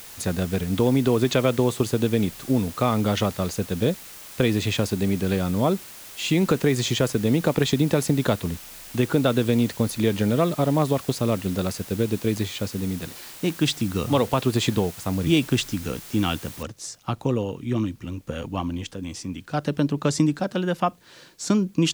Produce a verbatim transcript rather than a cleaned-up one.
de avere. În două mii douăzeci avea două surse de venit. Unu, ca angajat al S T B, treizeci și șase de mii de lei anual, și încă treizeci și șase de mii ca președinte al sindicatului. De când a devenit consilier general, a rămas doar cu salariul de la S T B de treizeci și șase de mii de lei. Ei câștigă. Mă rog, patruzeci și doi, că s-a mărit. Ei câștigă din alte părți. Acolo eu nu-i plâng pe oamenii ăștia din sindicate, pentru că sindicatele, de fapt, sunt niște